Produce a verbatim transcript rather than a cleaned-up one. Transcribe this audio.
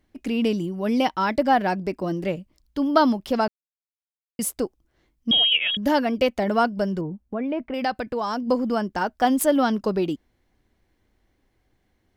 ಕ್ರೀಡೆಲಿ ಒಳ್ಳೆ ಆಟಗಾರ್ರಾಗ್ಬೇಕು ಅಂದ್ರೆ ತುಂಬಾ ಮುಖ್ಯವಾಗ್ ಶಿಸ್ತು. ನೀವು ಅರ್ಧ ಗಂಟೆ ತಡವಾಗ್ ಬಂದು ಒಳ್ಳೆ ಕ್ರೀಡಾಪಟು ಆಗ್ಬಹುದು ಅಂತ ಕನ್ಸಲ್ಲೂ ಅನ್ಕೋಬೇಡಿ.